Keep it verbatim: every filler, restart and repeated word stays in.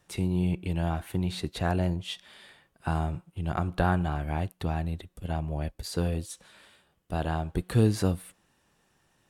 continue. You know, I finished the challenge. Um, you know, I'm done now, right? Do I need to put out more episodes? But um, because of